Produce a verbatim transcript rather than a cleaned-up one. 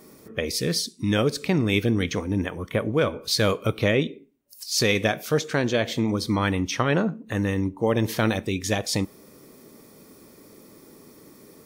basis, nodes can leave and rejoin the network at will. So, okay, say that first transaction was mine in China, and then Gordon found it at the exact same